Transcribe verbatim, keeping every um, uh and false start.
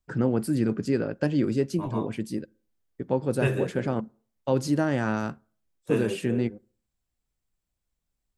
可能我自己都不记得，但是有一些镜头我是记得，就包括在火车上包鸡蛋呀，或者是那个